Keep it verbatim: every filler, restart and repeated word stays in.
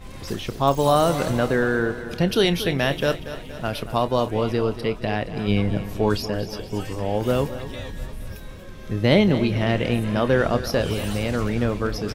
So Shapovalov, another potentially interesting matchup. Uh, Shapovalov was able to take that in four sets overall though. Then we had another upset with Mannarino versus